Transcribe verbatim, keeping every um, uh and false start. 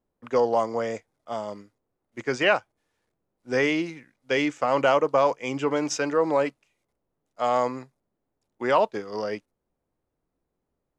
would go a long way. Um, because yeah, they they found out about Angelman syndrome like um, we all do. Like